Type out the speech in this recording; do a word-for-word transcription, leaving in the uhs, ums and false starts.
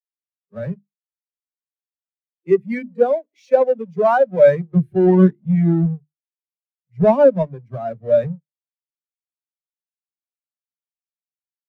right? If you don't shovel the driveway before you drive on the driveway,